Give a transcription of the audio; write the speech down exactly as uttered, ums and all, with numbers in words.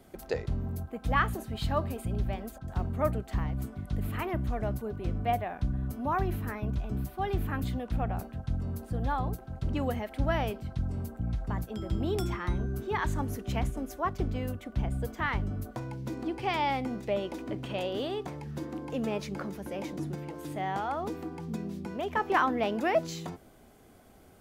update. The glasses we showcase in events are prototypes. The final product will be a better, more refined and fully functional product. So now you will have to wait. But in the meantime, here are some suggestions what to do to pass the time. You can bake a cake, imagine conversations with yourself, make up your own language,